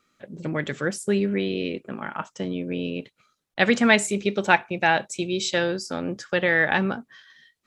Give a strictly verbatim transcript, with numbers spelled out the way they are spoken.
The more diversely you read, the more often you read. Every time I see people talking about T V shows on Twitter, I'm